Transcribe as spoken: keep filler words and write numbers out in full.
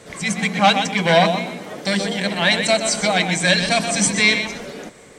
Sie ist bekannt geworden durch ihren Einsatz für ein Gesellschaftssystem,